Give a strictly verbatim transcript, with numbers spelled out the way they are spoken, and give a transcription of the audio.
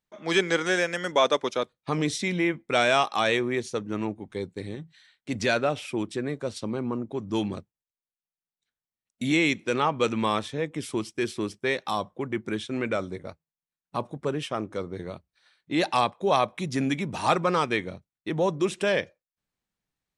मुझे निर्णय लेने में बाधा पहुंचाता। हम इसीलिए प्रायः आए हुए सब जनों को कहते हैं कि ज्यादा सोचने का समय मन को दो मत। ये इतना बदमाश है कि सोचते सोचते आपको डिप्रेशन में डाल देगा, आपको परेशान कर देगा, ये आपको आपकी जिंदगी भार बना देगा। ये बहुत दुष्ट है।